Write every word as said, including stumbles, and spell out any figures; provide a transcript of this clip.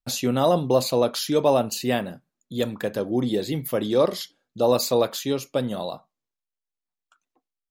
nacional amb la selecció valenciana i amb categories inferiors de la selecció espanyola.